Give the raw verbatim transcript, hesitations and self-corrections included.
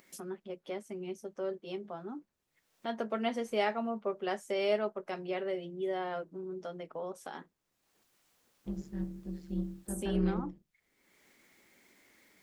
personas ya que hacen eso todo el tiempo, ¿no? Tanto por necesidad como por placer o por cambiar de vida, un montón de cosas. Exacto, sí, Sí, totalmente. ¿no?